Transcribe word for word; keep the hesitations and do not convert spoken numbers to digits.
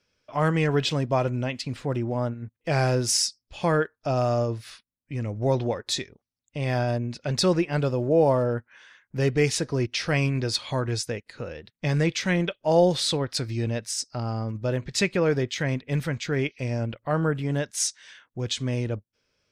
Army originally bought it in nineteen forty-one as part of, you know, World War Two. And until the end of the war, they basically trained as hard as they could. And they trained all sorts of units, um, but in particular, they trained infantry and armored units, which made a